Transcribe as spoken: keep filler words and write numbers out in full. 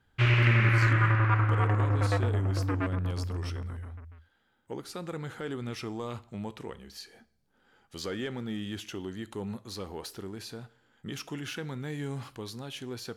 Перервалося і листування з дружиною. Олександра Михайлівна жила у Мотронівці. Взаємини її з чоловіком загострилися. Між Кулішем і нею позначилася